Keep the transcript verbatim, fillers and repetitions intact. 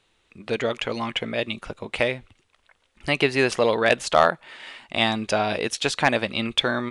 the drug to a long-term med, and you click OK. And it gives you this little red star, and uh, it's just kind of an interim